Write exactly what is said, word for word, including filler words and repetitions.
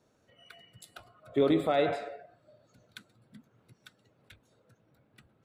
purified